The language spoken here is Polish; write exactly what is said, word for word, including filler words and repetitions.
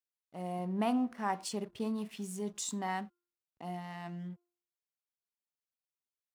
męka, cierpienie fizyczne,